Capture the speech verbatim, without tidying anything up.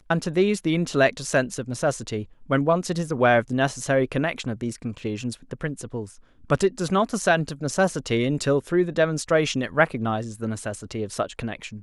and to these the intellect a sense of necessity, when once it is aware of the necessary connection of these conclusions with the principles. But it does not assent of necessity until through the demonstration it recognises the necessity of such connection.